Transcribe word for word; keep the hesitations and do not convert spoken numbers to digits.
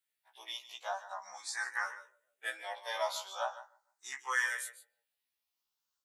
turística, está muy cerca del norte de la ciudad y pues